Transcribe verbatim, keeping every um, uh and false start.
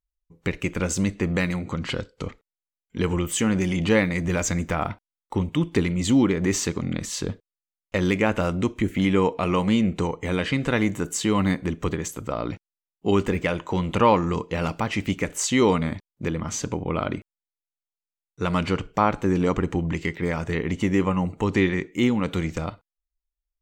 perché trasmette bene un concetto. L'evoluzione dell'igiene e della sanità, con tutte le misure ad esse connesse, è legata a doppio filo all'aumento e alla centralizzazione del potere statale, oltre che al controllo e alla pacificazione delle masse popolari. La maggior parte delle opere pubbliche create richiedevano un potere e un'autorità